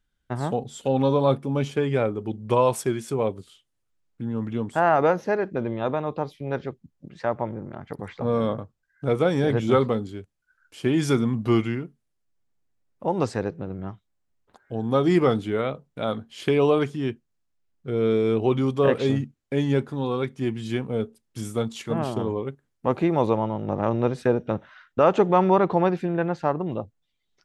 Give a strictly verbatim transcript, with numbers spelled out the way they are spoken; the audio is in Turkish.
Aha. So- sonradan aklıma şey geldi. Bu Dağ serisi vardır. Bilmiyorum, biliyor musun? Ha, ben seyretmedim ya. Ben o tarz filmleri çok şey yapamıyorum ya. Çok hoşlanmıyorum ben. Ha. Neden ya? Seyretmek. Güzel bence. Şey izledim, Börü'yü. Onu da seyretmedim ya. Onlar iyi bence ya. Yani şey olarak iyi. Ee, Hollywood'a Action. en, en yakın olarak diyebileceğim, evet, bizden çıkan işler Ha. olarak. Bakayım o zaman onlara. Onları seyretmedim. Daha çok ben bu ara komedi filmlerine sardım da.